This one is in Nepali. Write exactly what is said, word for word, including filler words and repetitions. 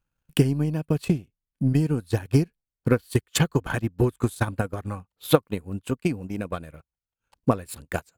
केही महिनापछि मेरो जागिर र शिक्षाको भारी बोझको सामना गर्न सक्ने हुन्छु कि हुँदिन भनेर मलाई शङ्का छ।